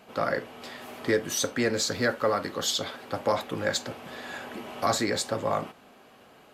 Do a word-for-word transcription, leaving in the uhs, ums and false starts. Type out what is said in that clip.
tai tietyssä pienessä hiekkalaatikossa tapahtuneesta asiasta, vaan